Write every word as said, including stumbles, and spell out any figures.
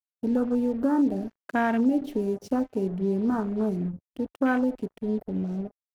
I lobo Uganda kare me cwer cake i dwe me angwen tutwale ki tung kumalo.